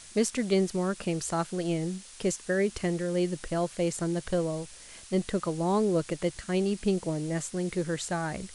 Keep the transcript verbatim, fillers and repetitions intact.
Mister Dinsmore came softly in, kissed very tenderly the pale face on the pillow, then took a long look at the tiny pink one nestling to her side.